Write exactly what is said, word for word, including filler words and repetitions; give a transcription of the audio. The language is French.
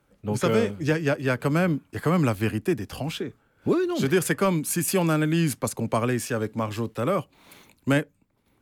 Donc, vous savez, il euh... y, y, y, y a quand même la vérité des tranchées. Oui, non. Je veux mais... dire, c'est comme si, si on analyse, parce qu'on parlait ici avec Marjo tout à l'heure, mais